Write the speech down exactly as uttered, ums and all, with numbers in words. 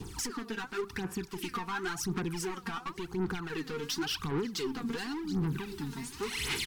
Psychoterapeutka, certyfikowana superwizorka, opiekunka merytoryczna szkoły. Dzień dobry. Dzień dobry, witam Państwa.